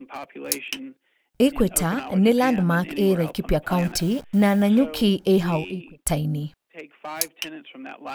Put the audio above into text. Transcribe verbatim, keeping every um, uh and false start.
Equator, ne landmark e Laikipia County, na nanyuki e hau Equitaini.